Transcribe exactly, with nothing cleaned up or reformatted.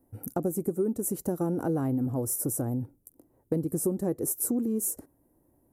Aber sie gewöhnte sich daran, allein im Haus zu sein. Wenn die Gesundheit es zuließ,